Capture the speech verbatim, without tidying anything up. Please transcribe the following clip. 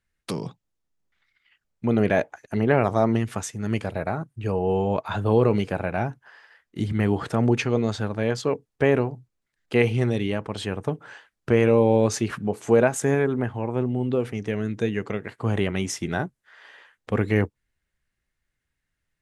todo. Bueno, mira, a mí la verdad me fascina mi carrera. Yo adoro mi carrera y me gusta mucho conocer de eso, pero, qué ingeniería, por cierto. Pero si fu- fuera a ser el mejor del mundo, definitivamente yo creo que escogería medicina, porque